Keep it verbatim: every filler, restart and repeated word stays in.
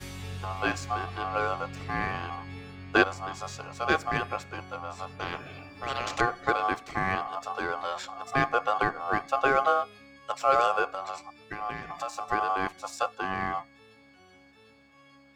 they spend a lot of time that is necessary, so that's being perspective as a thing. Register repetitive time into their relation. It's not that under into their relation. That's why rather than just really just repetitive to set the